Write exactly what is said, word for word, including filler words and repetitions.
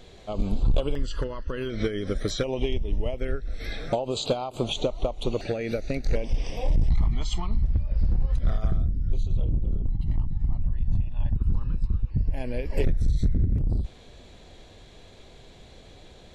Um, everything's cooperated, the, the facility, the weather, all the staff have stepped up to the plate. I think that on this one, uh, this is our third camp under eighteen high performance, and it, it's